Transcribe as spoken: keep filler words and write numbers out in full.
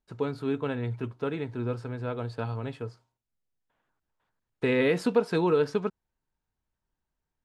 Se pueden subir con el instructor y el instructor también se va con, se va con ellos. Eh, es súper seguro, es súper